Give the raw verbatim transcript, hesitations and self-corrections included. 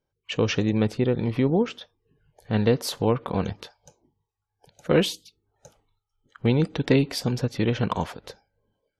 show shaded material in viewport, and let's work on it. First, we need to take some saturation of it.